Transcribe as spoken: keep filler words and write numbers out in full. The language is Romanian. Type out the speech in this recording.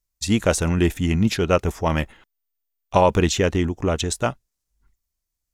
zi ca să nu le fie niciodată foame. Au apreciat ei lucrul acesta?